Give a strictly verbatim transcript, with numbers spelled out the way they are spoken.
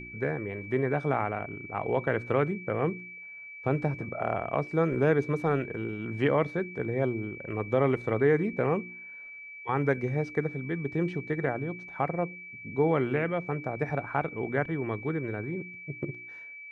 قدام، يعني الدنيا داخله على الواقع الافتراضي، تمام. فانت هتبقى اصلا لابس مثلا الفي ار سيت اللي هي النضاره الافتراضيه دي، تمام. وعندك جهاز كده في البيت بتمشي وبتجري عليه وبتتحرك جوه اللعبه، فانت هتحرق حرق وجري ومجهود ابن الذين